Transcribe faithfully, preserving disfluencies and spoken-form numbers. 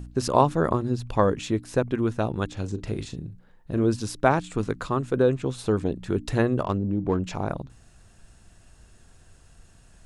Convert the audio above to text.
This offer on his part she accepted without much hesitation, and was dispatched with a confidential servant to attend on the newborn child.